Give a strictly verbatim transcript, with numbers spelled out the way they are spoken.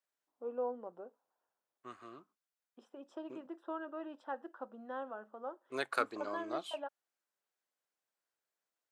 Öyle olmadı. Hı hı. İşte içeri girdik, sonra böyle içeride kabinler var falan. Ne kabini İnsanlar onlar? Mesela